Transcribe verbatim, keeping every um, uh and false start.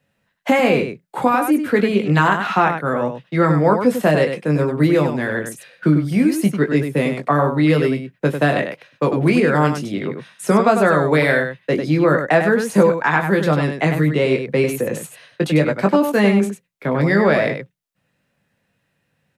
Hey, quasi-pretty, not hot girl, you are more pathetic than the real nerds, who you secretly think are really pathetic, but we are onto you. Some of us are aware that you are ever so average on an everyday basis, but you have a couple of things going your way.